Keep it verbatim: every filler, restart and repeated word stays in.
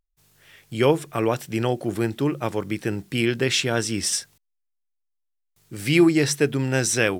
Iov a luat din nou cuvântul, a vorbit în pilde și a zis: Viu este Dumnezeu,